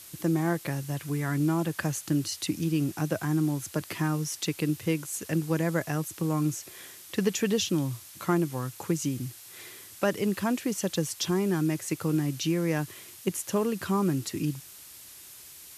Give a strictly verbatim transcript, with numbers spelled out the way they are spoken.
with America that we are not accustomed to eating other animals but cows, chicken, pigs, and whatever else belongs to the traditional carnivore cuisine. But in countries such as China, Mexico, Nigeria, it's totally common to eat